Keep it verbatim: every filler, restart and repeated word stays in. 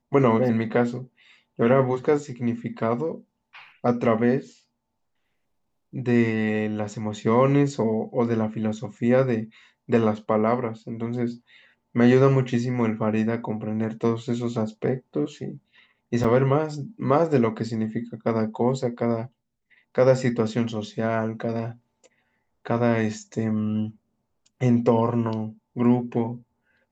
Bueno, en mi caso, y ahora buscas significado a través de las emociones o, o de la filosofía de, de las palabras. Entonces, me ayuda muchísimo el Farida a comprender todos esos aspectos y, y saber más, más de lo que significa cada cosa, cada, cada situación social, cada, cada este, mm, entorno, grupo.